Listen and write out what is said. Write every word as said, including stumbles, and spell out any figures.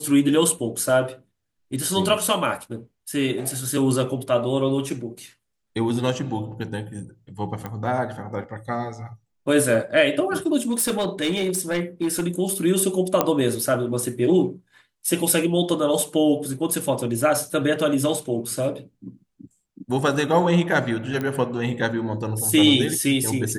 construindo ele aos poucos, sabe? Então você não troca Sim. sua máquina. Você, não sei se você usa computador ou notebook. Eu uso notebook porque eu tenho que eu vou para faculdade, faculdade para casa. Pois é. É, então eu acho que o notebook você mantém, aí você vai pensando em construir o seu computador mesmo, sabe? Uma C P U. Você consegue ir montando ela aos poucos. Enquanto você for atualizar, você também atualiza aos poucos, sabe? Vou fazer igual o Henry Cavill. Tu já viu a foto do Henry Cavill montando o computador Sim, dele? sim, Tem um sim. P C